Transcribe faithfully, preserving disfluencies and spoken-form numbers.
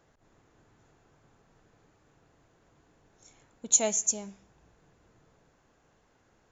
участие